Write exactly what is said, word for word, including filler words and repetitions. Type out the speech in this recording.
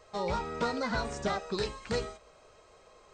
Up on the housetop, click, click.